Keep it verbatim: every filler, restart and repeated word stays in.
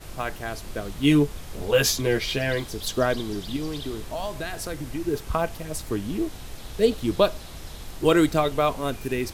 podcast without you, the listener, sharing, subscribing, reviewing, doing all that so I can do this podcast for you. Thank you. But what are we talking about on today's